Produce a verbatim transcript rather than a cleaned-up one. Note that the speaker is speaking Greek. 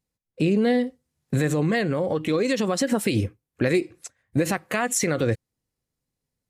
είναι δεδομένο ότι ο ίδιος ο Βασίλ θα φύγει. Δηλαδή δεν θα κάτσει να το δεχτεί.